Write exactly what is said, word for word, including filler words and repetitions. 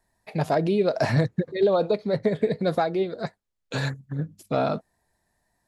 احنا في عجيبة. ايه اللي وداك م- احنا في عجيبة. ف